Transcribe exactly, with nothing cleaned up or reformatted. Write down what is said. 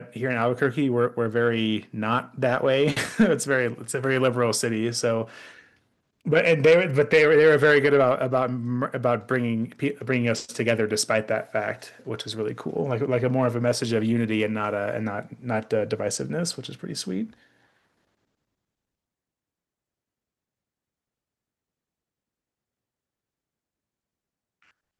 here in Albuquerque, we're we're very not that way. it's very it's a very liberal city. So, but and they but they were they were very good about about about bringing bringing us together despite that fact, which is really cool. Like like a more of a message of unity and not a and not not uh, divisiveness, which is pretty sweet.